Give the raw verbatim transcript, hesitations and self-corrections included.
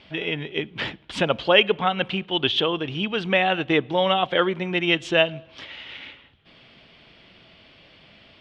and it sent a plague upon the people to show that he was mad that they had blown off everything that he had said.